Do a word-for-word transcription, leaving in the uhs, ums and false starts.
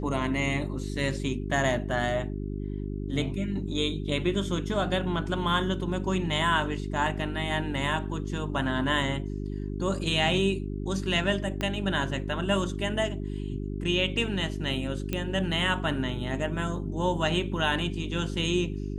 पुराने उससे सीखता रहता है। लेकिन ये ये भी तो सोचो, अगर मतलब मान लो तुम्हें कोई नया आविष्कार करना है या नया कुछ बनाना है तो एआई उस लेवल तक का नहीं बना सकता, मतलब उसके अंदर क्रिएटिवनेस नहीं है, उसके अंदर नयापन नहीं है। अगर मैं वो वही पुरानी चीज़ों से ही